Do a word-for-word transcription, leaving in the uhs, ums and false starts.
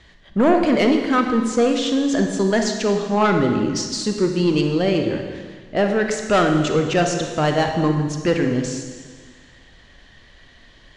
Nor can any compensations and celestial harmonies supervening later ever expunge or justify that moment's bitterness.